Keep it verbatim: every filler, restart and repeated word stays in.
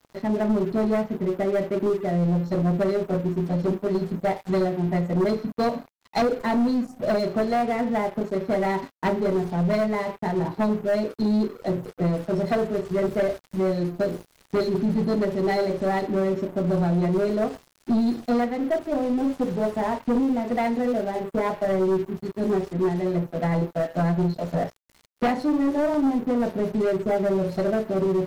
Alejandra Montoya, secretaria técnica del Observatorio de Participación Política de las Mujeres en México, a mis eh, colegas, la consejera Adriana Favela, Carla Humphrey y el eh, consejero presidente del, del Instituto Nacional Electoral, Lorenzo Córdoba Villanuelo. Y el evento que hoy nos convoca tiene una gran relevancia para el Instituto Nacional Electoral y para todas nosotras. Se asume nuevamente la presidencia del Observatorio de